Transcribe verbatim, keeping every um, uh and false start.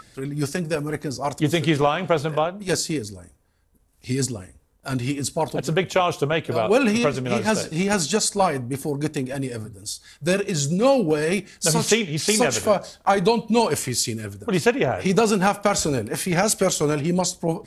You think the Americans are... You think he's lying, President Biden? Yes, he is lying. He is lying. And he is part of... That's a big charge to make about uh, well, he, the President of the United has, States. He has just lied before getting any evidence. There is no way... No, such, he's seen, he's seen such evidence. I don't know if he's seen evidence. Well, he said he has. He doesn't have personnel. If he has personnel, he must pro